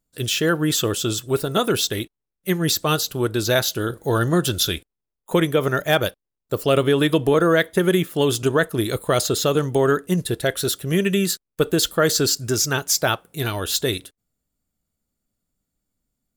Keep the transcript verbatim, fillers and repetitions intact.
and share resources with another state in response to a disaster or emergency. Quoting Governor Abbott, "The flood of illegal border activity flows directly across the southern border into Texas communities, but this crisis does not stop in our state."